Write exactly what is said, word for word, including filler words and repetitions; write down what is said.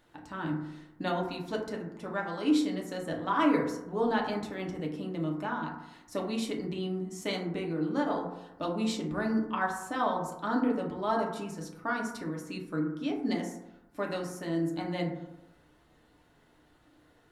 that time. No, if you flip to, to Revelation, it says that liars will not enter into the kingdom of God. So we shouldn't deem sin big or little, but we should bring ourselves under the blood of Jesus Christ to receive forgiveness for those sins, and then